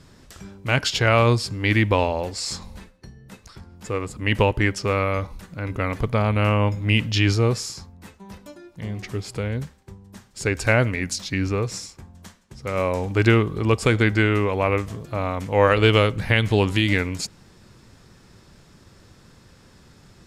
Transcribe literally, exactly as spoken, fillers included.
Max Chow's Meaty Balls. So that's a meatball pizza and grana padano. Meet Jesus. Interesting. Seitan meets Jesus. So they do, it looks like they do a lot of, um, or they have a handful of vegans.